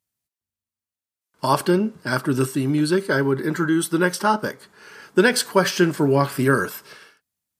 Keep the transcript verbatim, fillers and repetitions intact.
Often, after the theme music, I would introduce the next topic. The next question for Walk the Earth